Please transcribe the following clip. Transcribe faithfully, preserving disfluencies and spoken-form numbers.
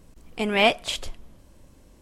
enriched,